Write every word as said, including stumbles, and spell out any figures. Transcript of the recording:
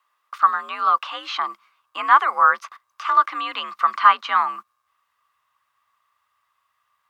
from her new location. In other words, telecommuting from Taichung.